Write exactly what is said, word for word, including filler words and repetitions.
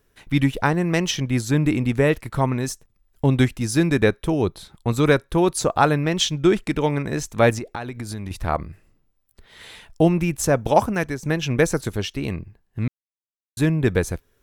Wie durch einen Menschen die Sünde in die Welt gekommen ist und durch die Sünde der Tod und so der Tod zu allen Menschen durchgedrungen ist, weil sie alle gesündigt haben. Um die Zerbrochenheit des Menschen besser zu verstehen, müssen wir die Sünde besser verstehen.